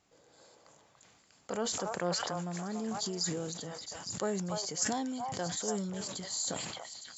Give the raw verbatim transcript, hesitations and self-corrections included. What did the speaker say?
просто просто мы маленькие звезды пой вместе с нами танцуем вместе с